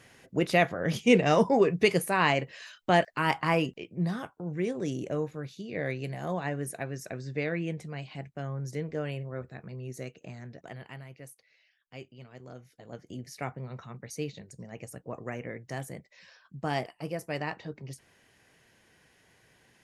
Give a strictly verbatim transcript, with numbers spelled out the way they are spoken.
whichever, you know, would pick a side. But I, I, not really over here, you know, I was, I was, I was very into my headphones, didn't go anywhere without my music. And, and, and I just, I, you know, I love, I love eavesdropping on conversations. I mean, I guess like what writer doesn't, but I guess by that token, just